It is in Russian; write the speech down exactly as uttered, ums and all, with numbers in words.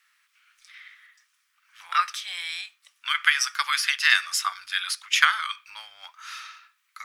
Вот. Окей. Ну и по языковой среде я на самом деле скучаю, но